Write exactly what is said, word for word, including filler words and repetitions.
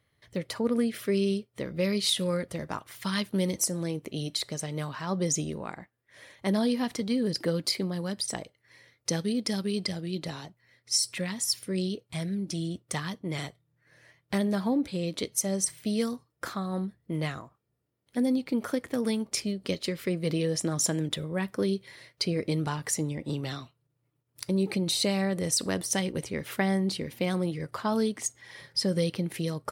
They're totally free. They're very short. They're about five minutes in length each because I know how busy you are. And all you have to do is go to my website, w w w dot stress free m d dot net. And on the homepage, it says Feel Calm Now. And then you can click the link to get your free videos, and I'll send them directly to your inbox in your email. And you can share this website with your friends, your family, your colleagues, so they can feel